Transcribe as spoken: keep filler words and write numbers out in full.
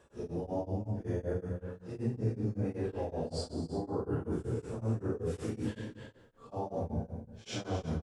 the long hair, then it made all word with the thunder of feet, calm, shouting.